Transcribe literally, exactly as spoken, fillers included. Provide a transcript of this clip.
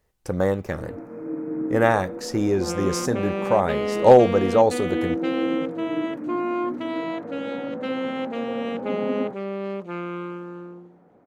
to mankind. In Acts, He is the ascended Christ. Oh, but He's also the con-